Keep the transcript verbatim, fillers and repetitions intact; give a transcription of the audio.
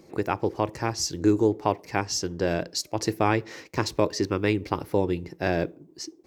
with Apple Podcasts and Google Podcasts and uh, Spotify. Castbox is my main platforming uh